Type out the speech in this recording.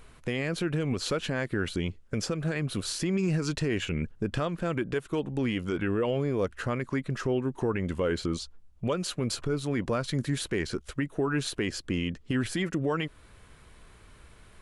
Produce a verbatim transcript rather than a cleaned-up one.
They answered him with such accuracy, and sometimes with seeming hesitation, that Tom found it difficult to believe that they were only electronically controlled recording devices. Once, when supposedly blasting through space at three-quarters space speed, he received a warning